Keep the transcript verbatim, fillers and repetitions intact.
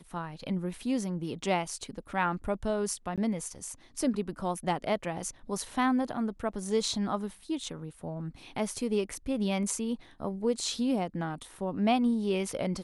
justified in refusing the address to the Crown proposed by ministers, simply because that address was founded on the proposition of a future reform, as to the expediency of which he had not for many years entertained